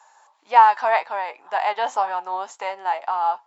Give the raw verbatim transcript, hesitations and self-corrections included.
ya correct correct the edges of your nose then like uh